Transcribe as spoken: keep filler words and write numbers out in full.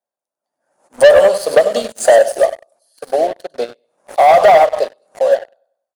ਵਰੋਂ ਸੰਬੰਧੀ ਫੈਸਲਾ ਸਬੂਤ ਦੇ ਆਧਾਰ ਤੇ ਹੋਇਆ।